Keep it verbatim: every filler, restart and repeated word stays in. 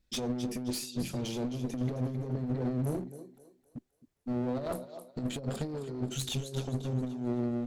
J'avais été aussi, enfin, j'avais été gavé, gavé, gavé, gavé. Voilà. Et puis après, euh, tout ce qui va être